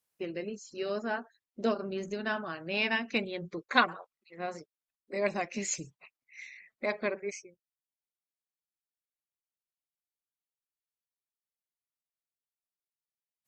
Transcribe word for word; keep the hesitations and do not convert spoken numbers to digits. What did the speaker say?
piel deliciosa, dormís de una manera que ni en tu cama. Es así, de verdad que sí, de acuerdo.